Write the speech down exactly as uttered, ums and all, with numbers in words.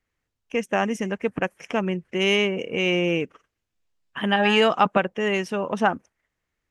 que estaban diciendo que prácticamente eh, han habido, aparte de eso, o sea,